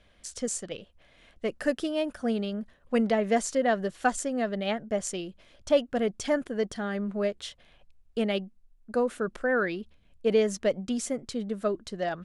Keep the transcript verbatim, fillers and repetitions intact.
that cooking and cleaning, when divested of the fussing of an Aunt Bessie, take but a tenth of the time which, in a Gopher Prairie, it is but decent to devote to them.